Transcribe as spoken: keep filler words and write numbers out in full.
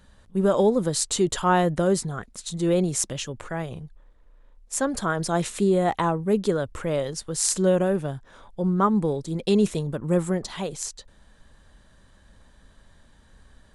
We were all of us too tired those nights to do any special praying. Sometimes I fear our regular prayers were slurred over or mumbled in anything but reverent haste.